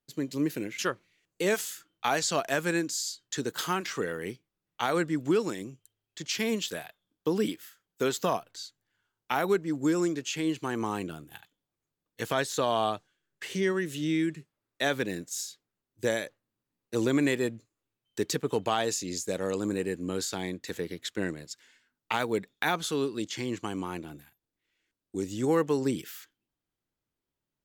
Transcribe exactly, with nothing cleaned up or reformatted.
let me finish. Sure. If I saw evidence to the contrary, I would be willing to change that belief, those thoughts. I would be willing to change my mind on that. If I saw peer-reviewed evidence that eliminated the typical biases that are eliminated in most scientific experiments, I would absolutely change my mind on that. With your belief,